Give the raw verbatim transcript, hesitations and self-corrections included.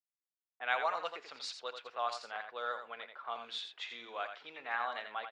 And I want to look at some splits with Austin Ekeler when it comes to uh, Keenan Allen and Mike